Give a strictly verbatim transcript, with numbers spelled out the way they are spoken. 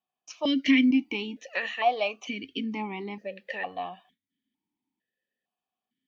Four candidates are highlighted in the relevant color.